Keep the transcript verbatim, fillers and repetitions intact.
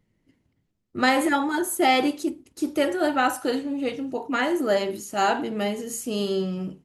Mas é uma série que, que tenta levar as coisas de um jeito um pouco mais leve, sabe? Mas assim.